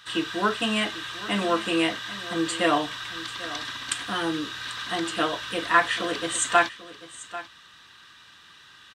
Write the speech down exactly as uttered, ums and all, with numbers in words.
keep working it and working it until um, until it actually is stuck.